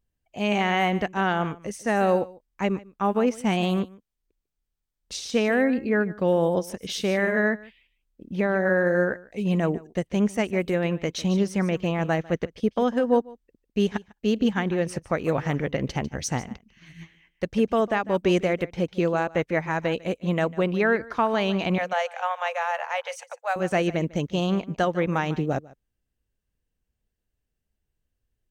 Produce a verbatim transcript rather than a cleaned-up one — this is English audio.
And um, so I'm always saying, share your goals, share your, you know, the things that you're doing, the changes you're making in your life with the people who will be, be behind you and support you one hundred ten percent. The people that will be there to pick you up if you're having, you know, when you're calling and you're like, oh my God, I just, what was I even thinking? They'll remind you of